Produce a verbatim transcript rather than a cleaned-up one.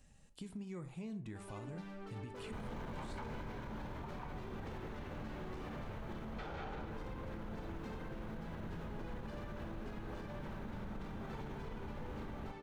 Give me your hand, dear father, and be careful.